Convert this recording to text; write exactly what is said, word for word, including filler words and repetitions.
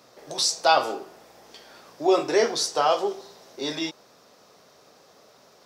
Gustavo. O André Gustavo, ele